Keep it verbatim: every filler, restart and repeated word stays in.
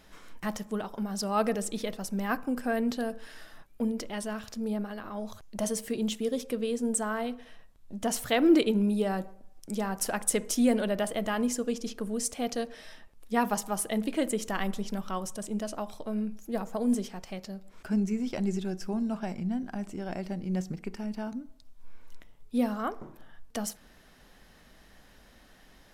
Er hatte wohl auch immer Sorge, dass ich etwas merken könnte. Und er sagte mir mal auch, dass es für ihn schwierig gewesen sei, das Fremde in mir ja zu akzeptieren oder dass er da nicht so richtig gewusst hätte, ja, was, was entwickelt sich da eigentlich noch raus, dass ihn das auch ähm, ja, verunsichert hätte. Können Sie sich an die Situation noch erinnern, als Ihre Eltern Ihnen das mitgeteilt haben? Ja, das